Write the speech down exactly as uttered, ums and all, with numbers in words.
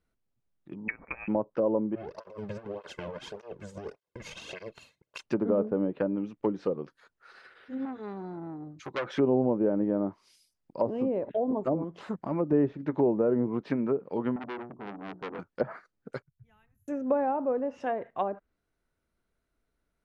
madde alan bir adam bize ulaşmaya başladı. Biz de üç kişilik kilitledik Hı. A T M'ye kendimizi, polis aradık. Hmm. Çok aksiyon olmadı yani gene. Aslında İyi, olmasın. ama, ama değişiklik oldu. Her gün rutindi. O gün bir değişiklik oldu. Siz bayağı böyle şey